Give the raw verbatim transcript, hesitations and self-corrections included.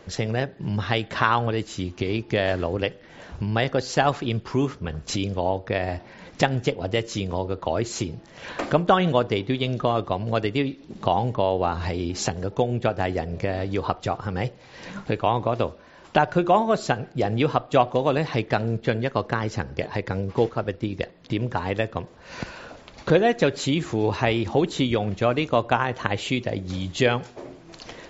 性咧唔係靠我哋自己嘅努力，唔係一個 self-improvement 自我嘅增值或者自我嘅改善。咁當然我哋都應該咁，我哋都講過話係神嘅工作，但係人嘅要合作，係咪？佢講嗰度，但係佢講個神人要合作嗰個咧係更進一個階層嘅，係更高級一啲嘅。點解咧咁？佢咧就似乎係好似用咗呢個加拉太書第二章